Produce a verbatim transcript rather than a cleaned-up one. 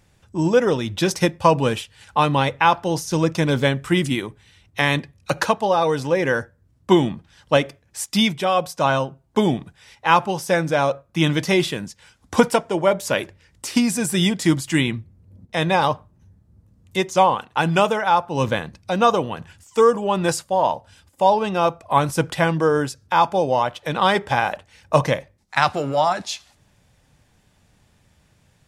Literally just hit publish on my Apple Silicon event preview, and a couple hours later, boom, like Steve Jobs style, boom, Apple sends out the invitations, puts up the website, teases the YouTube stream, and now it's on. Another Apple event, another one, third one this fall, following up on September's Apple Watch and iPad. Okay. Apple Watch?